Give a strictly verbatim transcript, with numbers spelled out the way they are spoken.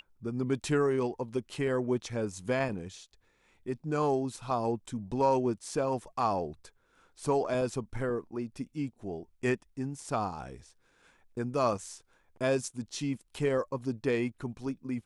than the material of the care which has vanished. It knows how to blow itself out so as apparently to equal it in size, and thus, as the chief care of the day completely